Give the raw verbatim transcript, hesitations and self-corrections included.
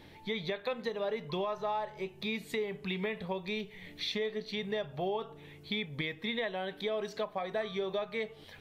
ये यकम जनवरी दो हज़ार इक्कीस से इम्प्लीमेंट होगी। शेख रशीद ने बहुत ही बेहतरीन ऐलान किया और इसका फ़ायदा ये होगा कि